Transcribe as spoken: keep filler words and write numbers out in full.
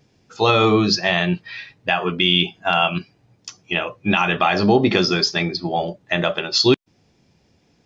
flows, and that would be, um, you know, not advisable because those things won't end up in a solution.